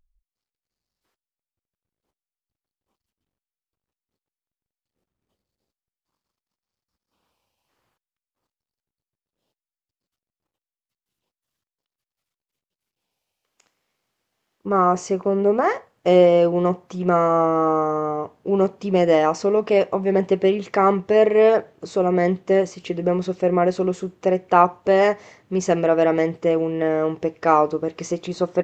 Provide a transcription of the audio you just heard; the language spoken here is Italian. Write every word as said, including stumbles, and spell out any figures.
Ma secondo me è un'ottima un'ottima idea, solo che ovviamente per il camper, solamente se ci dobbiamo soffermare solo su tre tappe, mi sembra veramente un, un peccato, perché se ci soffermiamo